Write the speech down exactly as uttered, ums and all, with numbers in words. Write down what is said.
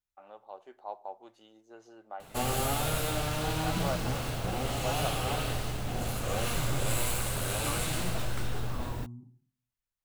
反而跑去跑跑步机，这是蛮。